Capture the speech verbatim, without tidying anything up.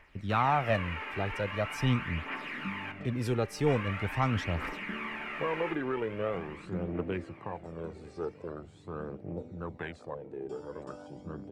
mit Jahren, vielleicht seit Jahrzehnten, in Isolation, in Gefangenschaft. Well, nobody really knows, and the basic problem is, is that there's uh, no baseline data. In other words, there's no